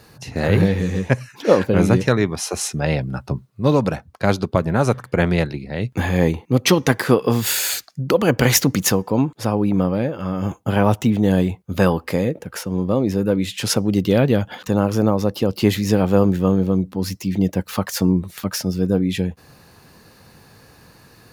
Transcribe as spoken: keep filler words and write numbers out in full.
Hej. Hej, hej. Čo, zatiaľ iba sa smejem na tom. No dobre, každopádne nazad k Premier League, hej? Hej, no čo, tak v, dobre prestupy celkom zaujímavé a relatívne aj veľké, tak som veľmi zvedavý, čo sa bude diať a ten Arsenal zatiaľ tiež vyzerá veľmi, veľmi, veľmi pozitívne, tak fakt som, fakt som zvedavý, že